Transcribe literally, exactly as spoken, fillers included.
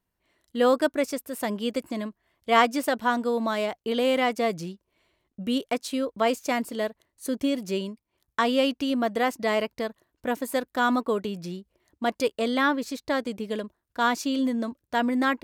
ലോകപ്രശസ്ത സംഗീതജ്ഞനും രാജ്യസഭാംഗവുമായ Ilaiyaraaja G, ബിഎച്ച്യു vice chancellor Sudheer Jain, IIT Madras director professor Kamakoti G, മറ്റ് എല്ലാ വിശിഷ്ടാതിഥികളും കാശിയിൽ നിന്നും തമിഴ്നാട്ടിൽ